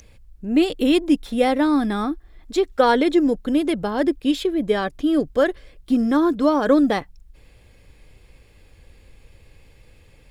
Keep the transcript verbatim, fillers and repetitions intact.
में एह् दिक्खियै र्हान आं जे कालज मुक्कने दे बाद किश विद्यार्थियें उप्पर किन्ना दुहार होंदा ऐ।